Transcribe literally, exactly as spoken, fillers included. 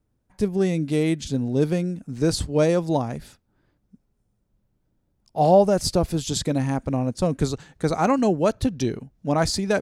actively engaged in living this way of life, all that stuff is just going to happen on its own. Because because I don't know what to do when I see that